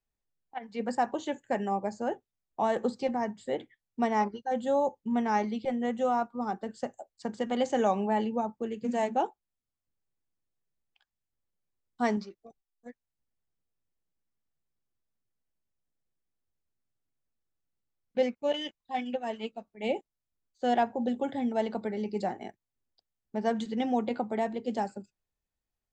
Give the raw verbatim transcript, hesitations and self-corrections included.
हाँ जी, बस आपको शिफ्ट करना होगा सर। और उसके बाद फिर मनाली का जो मनाली के अंदर जो आप वहां तक स, सबसे पहले सलोंग वैली वो आपको लेके जाएगा। हाँ जी। बिल्कुल ठंड वाले कपड़े। सर आपको बिल्कुल ठंड वाले कपड़े लेके जाने हैं। मतलब जितने मोटे कपड़े आप लेके जा सकते